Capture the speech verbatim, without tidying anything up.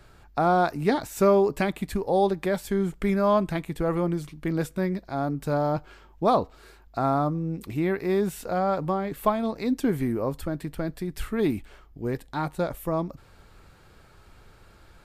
Uh, yeah, so thank you to all the guests who've been on. Thank you to everyone who's been listening. And, uh, well, um, here is uh, my final interview of twenty twenty-three with Atta from